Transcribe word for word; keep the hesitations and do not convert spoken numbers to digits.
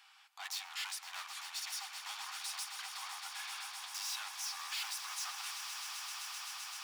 один целых шесть миллиардов инвестиций, долларов, естественно, криптовалюты, пятьдесят шесть процентов